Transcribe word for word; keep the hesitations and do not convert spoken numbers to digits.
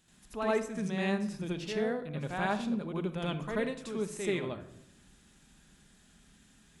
spliced his man to the chair in a fashion that would have done credit to a sailor.